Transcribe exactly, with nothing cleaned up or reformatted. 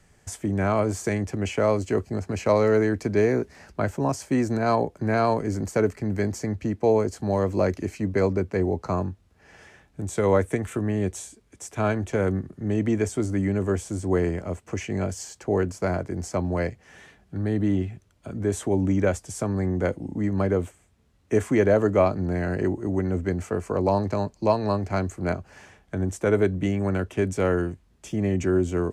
Now, I was saying to Michelle, I was joking with Michelle earlier today, my philosophy is now, now is instead of convincing people, it's more of like, if you build it, they will come. And so I think for me, it's it's time to, maybe this was the universe's way of pushing us towards that in some way. And maybe this will lead us to something that we might have, if we had ever gotten there, it, it wouldn't have been for, for a long, long, long time from now. And instead of it being when our kids are teenagers or